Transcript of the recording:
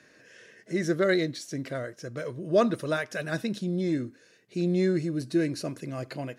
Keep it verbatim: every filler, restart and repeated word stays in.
He's a very interesting character, but a wonderful actor. And I think he knew, he knew he was doing something iconic.